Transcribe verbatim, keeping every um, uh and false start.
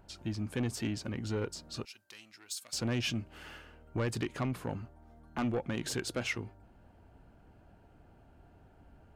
these infinities and exerts such a dangerous fascination? Where did it come from? And what makes it special?